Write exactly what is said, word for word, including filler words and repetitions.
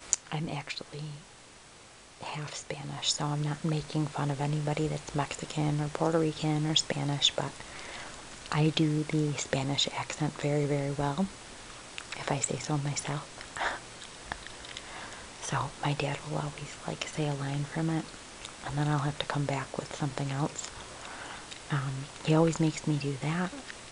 I'm actually half Spanish, so I'm not making fun of anybody that's Mexican or Puerto Rican or Spanish, but I do the Spanish accent very, very well, if I say so myself. So my dad will always like say a line from it, and then I'll have to come back with something else. Um, he always makes me do that,